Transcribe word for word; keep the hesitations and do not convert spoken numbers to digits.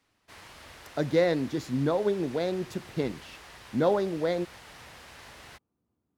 Again, just knowing when to pinch, knowing when